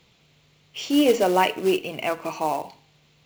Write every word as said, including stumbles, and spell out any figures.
he is a lightweight in alcohol